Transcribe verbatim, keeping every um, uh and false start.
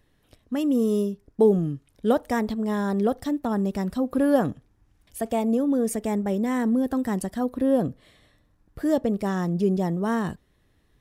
ไม่มีปุ่มลดการทำงานลดขั้นตอนในการเข้าเครื่องสแกนนิ้วมือสแกนใบหน้าเมื่อต้องการจะเข้าเครื่องเพื่อเป็นการยืนยันว่า